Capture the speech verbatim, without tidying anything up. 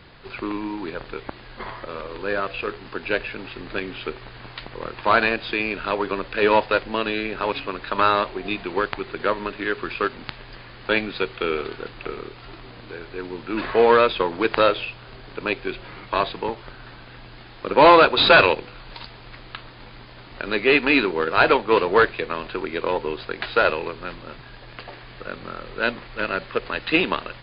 through. We have to uh, lay out certain projections and things that are financing, how we're going to pay off that money, how it's going to come out. We need to work with the government here for certain things that, uh, that uh, they, they will do for us or with us to make this possible. But if all that was settled, and they gave me the word, I don't go to work, you know, until we get all those things settled, and then, uh, then, uh, then, then I'd put my team on it.